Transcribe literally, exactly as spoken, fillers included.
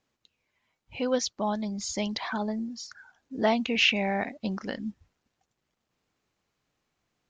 He was born in Saint Helens, Lancashire, England.